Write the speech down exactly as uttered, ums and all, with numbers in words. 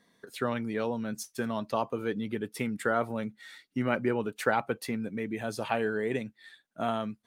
throwing the elements in on top of it and you get a team traveling, you might be able to trap a team that maybe has a higher rating. Um,